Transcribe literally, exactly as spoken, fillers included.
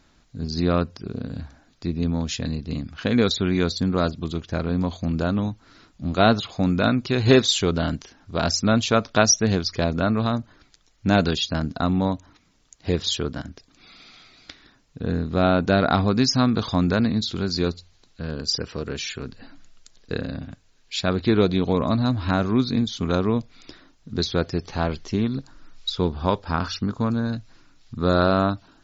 زیاد دیدیم و شنیدیم. خیلی از سوره یاسین رو از بزرگترهای ما خوندن و اونقدر خوندن که حفظ شدند و اصلا شاید قصد حفظ کردن رو هم نداشتند اما حفظ شدند و در احادیث هم به خواندن این سوره زیاد سفارش شده. شبکه رادیو قرآن هم هر روز این سوره رو به صورت ترتیل صبحها پخش میکنه و